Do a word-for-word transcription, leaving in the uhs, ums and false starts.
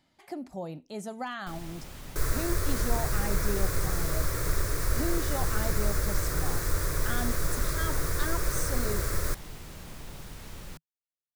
Second point is around who is your ideal client? Who's your ideal customer? And to have absolute